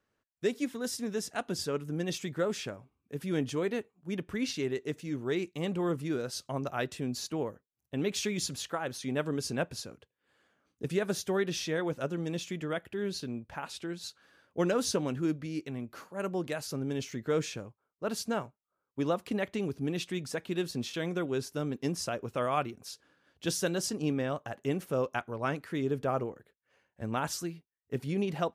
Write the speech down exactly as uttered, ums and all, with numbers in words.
Thank you for listening to this episode of the Ministry Growth Show. If you enjoyed it, we'd appreciate it if you rate and or review us on the iTunes store. And make sure you subscribe so you never miss an episode. If you have a story to share with other ministry directors and pastors, or know someone who would be an incredible guest on the Ministry Growth Show, let us know. We love connecting with ministry executives and sharing their wisdom and insight with our audience. Just send us an email at info at reliant creative dot org. And lastly, if you need help